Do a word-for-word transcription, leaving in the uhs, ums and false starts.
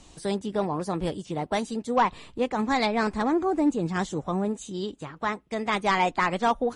收音机跟网络上朋友一起来关心之外，也赶快来让台湾高等检察署黄文琦检察官跟大家来打个招呼。